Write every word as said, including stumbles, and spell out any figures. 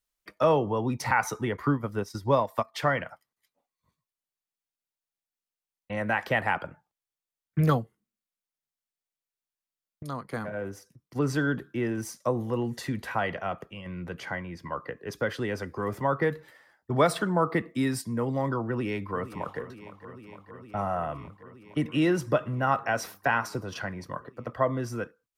oh, well, we tacitly approve of this as well. Fuck China. And that can't happen. No. No, it can't. Because Blizzard is a little too tied up in the Chinese market, especially as a growth market. The Western market is no longer really a growth market. Um, it is, but not as fast as the Chinese market. But the problem is that